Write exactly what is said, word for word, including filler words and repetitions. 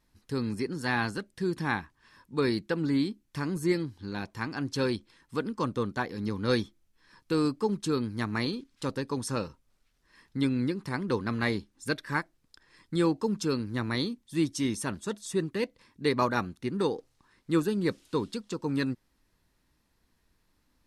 thường diễn ra rất thư thả, bởi tâm lý tháng Giêng là tháng ăn chơi vẫn còn tồn tại ở nhiều nơi, từ công trường, nhà máy cho tới công sở. Nhưng những tháng đầu năm nay rất khác. Nhiều công trường, nhà máy duy trì sản xuất xuyên Tết để bảo đảm tiến độ. Nhiều doanh nghiệp tổ chức cho công nhân